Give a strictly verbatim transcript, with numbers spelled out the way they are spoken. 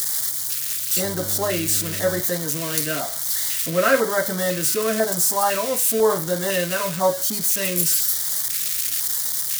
into place when everything is lined up. And what I would recommend is go ahead and slide all four of them in. That'll help keep things